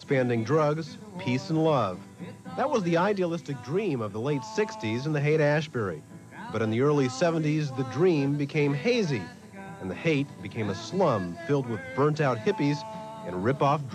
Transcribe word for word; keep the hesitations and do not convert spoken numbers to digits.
Expanding drugs, peace, and love. That was the idealistic dream of the late sixties in the Haight-Ashbury. But in the early seventies, the dream became hazy, and the Haight became a slum filled with burnt-out hippies and rip-off